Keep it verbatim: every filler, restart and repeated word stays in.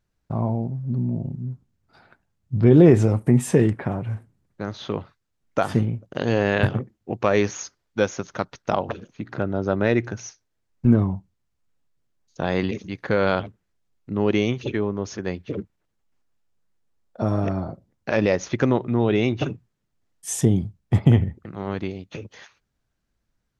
Tal do mundo. Beleza, pensei, cara. Pensou. Tá. Sim. É, o país dessa capital fica nas Américas? Não. Tá, ele fica no Oriente ou no Ocidente? Ah, Aliás, fica no, no Oriente? sim. No Oriente.